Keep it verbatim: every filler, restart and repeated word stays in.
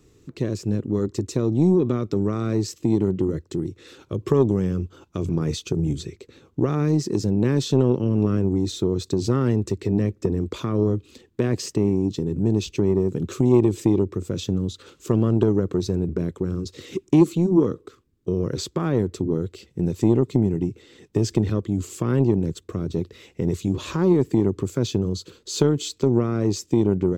Podcast Network to tell you about the Rise Theater Directory, a program of Maestra Music. Rise is a national online resource designed to connect and empower backstage and administrative and creative theater professionals from underrepresented backgrounds. If you work or aspire to work in the theater community, this can help you find your next project. And if you hire theater professionals, search the Rise Theater Directory.